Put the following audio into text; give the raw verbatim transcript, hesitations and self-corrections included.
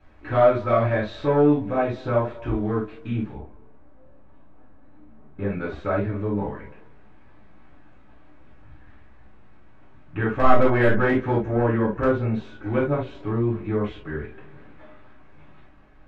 because thou hast sold thyself to work evil in the sight of the Lord. Dear Father, we are grateful for your presence with us through your Spirit.